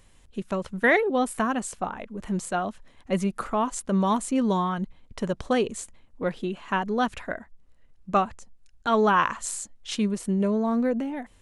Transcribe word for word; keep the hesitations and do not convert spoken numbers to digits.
He felt very well satisfied with himself as he crossed the mossy lawn to the place where he had left her. But, alas, she was no longer there.